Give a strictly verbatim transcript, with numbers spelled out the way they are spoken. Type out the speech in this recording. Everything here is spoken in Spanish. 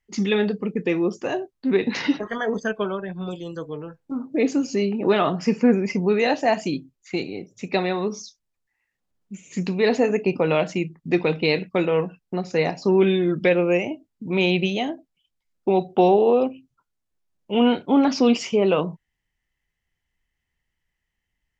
simplemente porque te gusta. Ven. Porque me gusta el color, es muy lindo color. Eso sí, bueno, si, fue- si pudiera ser así, si, si cambiamos, si tuviera ser de qué color, así, de cualquier color, no sé, azul, verde, me iría como por un, un azul cielo.